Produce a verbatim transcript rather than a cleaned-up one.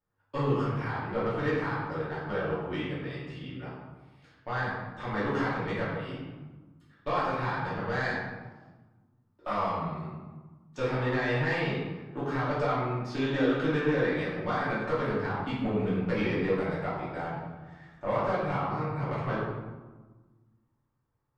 เออคำถามนี้เราไม่ค่อยได้ถามกันเลยนะเวลาเราคุยกันในทีมเราว่าทำไมลูกค้าถึงไม่กลับมาอีกเราอาจจะถามนะครับว่าจะทำยังไงให้ลูกค้าประจำซื้อเยอะขึ้นเรื่อยๆอะไรเงี้ยผมว่าอันนั้นก็เป็นคำถามอีกมุมหนึ่งเป็นเหรียญเดียวกันแต่กลับอีกด้านแต่ว่าถ้าถามถามว่าทำไม